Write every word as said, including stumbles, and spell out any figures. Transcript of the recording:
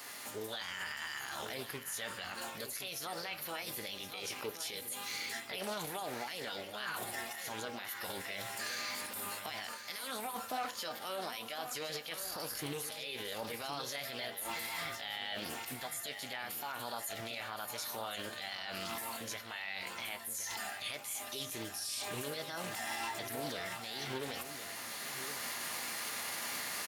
Wauw, een koek zebra. Dat geeft wel lekker veel eten, denk ik, deze cooked shit. En ik moet nog raw rhino, wauw. Ik zal hem ook maar even koken. Oh ja, en ook nog raw pork chop. Oh my god, jongens, ik heb gewoon genoeg eten. Want ik wil wel zeggen net, um, dat stukje daar van had dat we meer hadden, dat is gewoon, um, zeg maar, het, het eten. Hoe noem je dat nou? Het wonder. Nee, hoe noem je het?